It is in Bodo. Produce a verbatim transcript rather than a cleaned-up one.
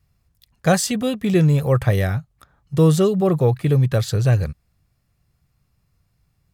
गासिबो बिलोनि अरथाइया द'जौ बर्ग किल'मिटारसो जागोन।